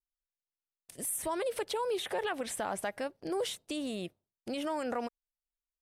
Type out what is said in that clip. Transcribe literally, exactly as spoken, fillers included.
oamenii făceau mișcări la vârsta asta, că nu știi, nici nu în România.